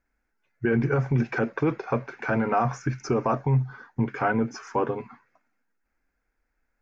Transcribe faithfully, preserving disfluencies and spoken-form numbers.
Wer in die Öffentlichkeit tritt, hat keine Nachsicht zu erwarten und keine zu fordern.